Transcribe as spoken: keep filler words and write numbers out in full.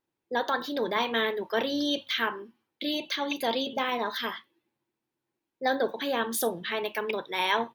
แล้วตอนที่หนูได้มาหนูก็รีบทำ รีบเท่าที่จะรีบได้แล้วค่ะ แล้วหนูก็พยายามส่งภายในกำหนดแล้ว